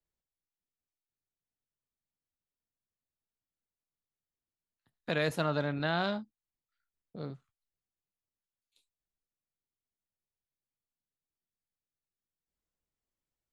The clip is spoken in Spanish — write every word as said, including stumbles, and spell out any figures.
Pero eso no tener nada. Uf.